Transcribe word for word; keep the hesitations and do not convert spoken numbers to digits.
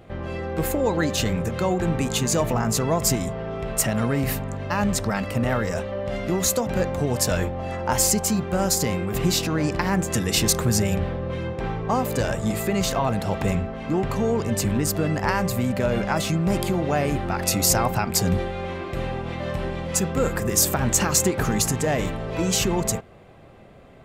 before reaching the golden beaches of Lanzarote, Tenerife and Gran Canaria. You'll stop at Porto, a city bursting with history and delicious cuisine. After you've finished island hopping, you'll call into Lisbon and Vigo as you make your way back to Southampton. To book this fantastic cruise today, be sure to